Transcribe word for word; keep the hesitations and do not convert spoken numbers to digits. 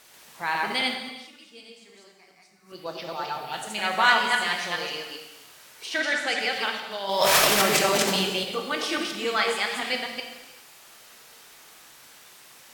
crap. And then you should begin to really connect with what your body wants. I mean, our bodies naturally, sugar's like the chemical, you know, dopamine, but once you realize the